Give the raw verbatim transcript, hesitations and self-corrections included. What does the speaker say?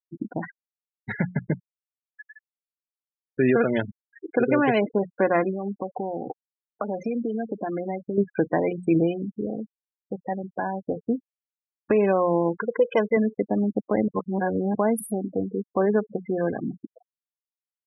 Sí, yo creo, también. Creo que me desesperaría un poco. O sea, sí entiendo que también hay que disfrutar el silencio, estar en paz y así, pero creo que hay canciones que también se pueden poner a mí, entonces por eso prefiero la música.